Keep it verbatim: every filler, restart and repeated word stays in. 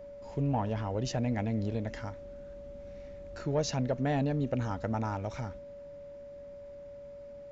คุณหมออย่าหาว่าที่ฉันอย่างนั้นอย่างนี้เลยนะคะคือว่าฉันกับแม่เนี่ยมีปัญหากันมานานแล้วค่ะ